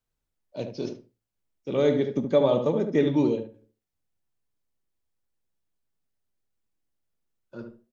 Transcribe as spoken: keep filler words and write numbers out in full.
अच्छा चलो एक तुक्का मारता हूँ मैं, तेलुगु है।